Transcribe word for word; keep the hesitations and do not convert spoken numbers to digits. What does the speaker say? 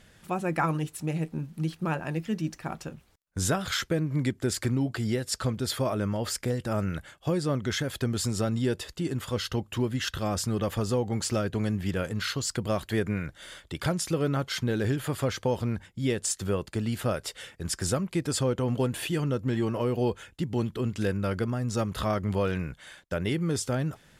quasi gar nichts mehr hätten, nicht mal eine Kreditkarte. Sachspenden gibt es genug, jetzt kommt es vor allem aufs Geld an. Häuser und Geschäfte müssen saniert, die Infrastruktur wie Straßen oder Versorgungsleitungen wieder in Schuss gebracht werden. Die Kanzlerin hat schnelle Hilfe versprochen, jetzt wird geliefert. Insgesamt geht es heute um rund vierhundert Millionen Euro, die Bund und Länder gemeinsam tragen wollen. Daneben ist ein